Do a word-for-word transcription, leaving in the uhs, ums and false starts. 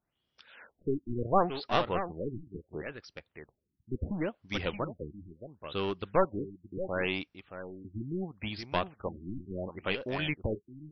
So your so our work was as expected. But here we have one bug. So the bug is if I if I remove these paths from here, if I only type